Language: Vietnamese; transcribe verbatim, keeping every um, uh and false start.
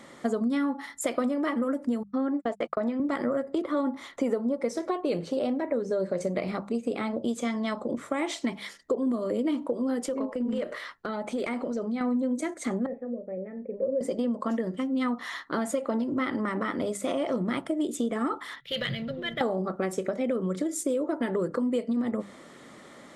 Giống nhau, sẽ có những bạn nỗ lực nhiều hơn và sẽ có những bạn nỗ lực ít hơn. Thì giống như cái xuất phát điểm khi em bắt đầu rời khỏi trường đại học đi thì ai cũng y chang nhau, cũng fresh này, cũng mới này, cũng uh, chưa có kinh nghiệm, uh, thì ai cũng giống nhau, nhưng chắc chắn là sau một vài năm thì mỗi người sẽ đi một con đường khác nhau. Uh, sẽ có những bạn mà bạn ấy sẽ ở mãi cái vị trí đó, thì bạn ấy mới bắt đầu hoặc là chỉ có thay đổi một chút xíu hoặc là đổi công việc nhưng mà đổi